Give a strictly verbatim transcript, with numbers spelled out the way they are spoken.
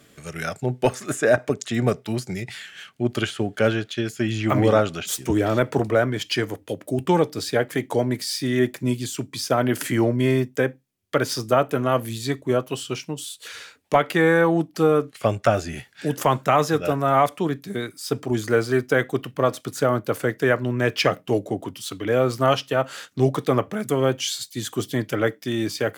Вероятно, после сега пък, че имат устни, утре ще се окаже, че са и живораждащи. Ами, Стояне проблем е, че в поп-културата всякакви комикси, книги с описания, филми, те пресъздават една визия, която всъщност пак е от фантазии. От фантазията да. на авторите са произлезли, те, които правят специалните ефекти, явно не чак толкова, които са били. Знаеш, тя науката напредва вече с изкуствен интелект и всякакви